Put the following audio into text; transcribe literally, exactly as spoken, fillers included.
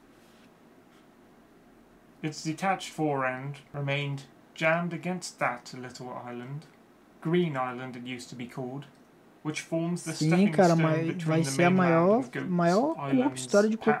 Its detached fore-end remained jammed against that little island, Green Island it used to be called, which forms the Sim, stepping cara, stone between vai the ser a maior, maior história de